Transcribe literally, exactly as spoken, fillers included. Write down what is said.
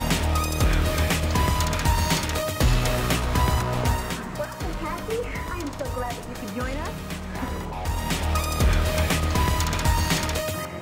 Welcome, Cassie. I am so glad that you could join us.